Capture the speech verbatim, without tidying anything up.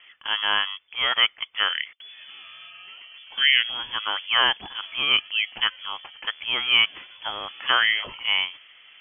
Uh, yeah, that could die. Clear, ano yan? Ang hihigit na to. Ang hihigit. Okay, okay.